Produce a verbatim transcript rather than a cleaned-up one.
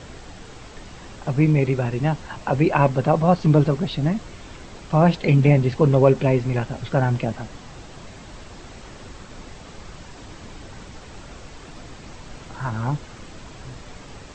अभी मेरी बारी ना. अभी आप बताओ, बहुत सिंपल सा क्वेश्चन है. फर्स्ट इंडियन जिसको नोबेल प्राइज मिला था उसका नाम क्या था? हाँ.